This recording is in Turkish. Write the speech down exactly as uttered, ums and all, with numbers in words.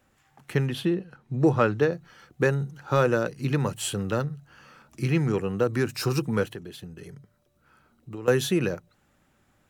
Kendisi bu halde ben hala ilim açısından, ilim yolunda bir çocuk mertebesindeyim. Dolayısıyla